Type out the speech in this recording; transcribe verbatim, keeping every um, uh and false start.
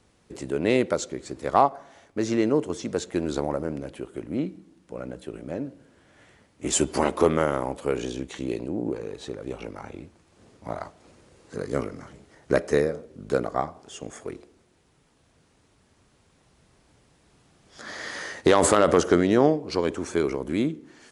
été donné, parce que, et cetera. Mais il est nôtre aussi parce que nous avons la même nature que lui, pour la nature humaine. Et ce point commun entre Jésus-Christ et nous, c'est la Vierge Marie. Voilà, c'est la Vierge Marie. La terre donnera son fruit. Et enfin, la post-communion, j'aurais tout fait aujourd'hui.